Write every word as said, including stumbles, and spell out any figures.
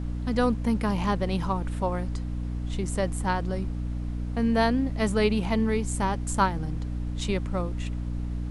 I don't think I have any heart for it, she said sadly. And then, as Lady Henry sat silent, she approached.